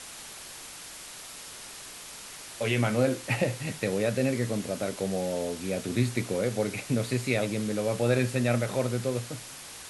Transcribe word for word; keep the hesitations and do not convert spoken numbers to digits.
Oye, Manuel, te voy a tener que contratar como guía turístico, ¿eh? Porque no sé si alguien me lo va a poder enseñar mejor de todo.